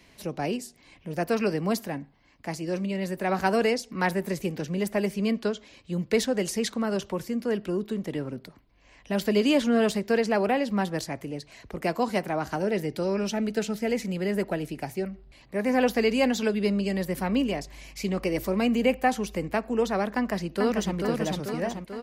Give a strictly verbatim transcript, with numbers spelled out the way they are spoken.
nuestro país. Los datos lo demuestran. Casi dos millones de trabajadores, más de trescientos mil establecimientos y un peso del seis coma dos por ciento del Producto Interior Bruto. La hostelería es uno de los sectores laborales más versátiles, porque acoge a trabajadores de todos los ámbitos sociales y niveles de cualificación. Gracias a la hostelería no solo viven millones de familias, sino que de forma indirecta sus tentáculos abarcan casi todos los ámbitos de la sociedad.